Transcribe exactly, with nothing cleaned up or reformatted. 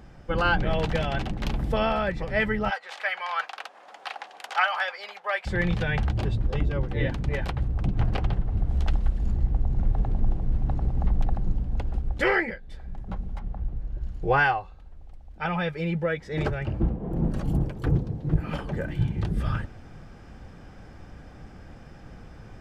With lightning. Oh God. Fudge. Every light just came on. I don't have any brakes or anything. Just ease over here. Yeah, yeah. Dang it! Wow. I don't have any brakes, anything. Okay, fine.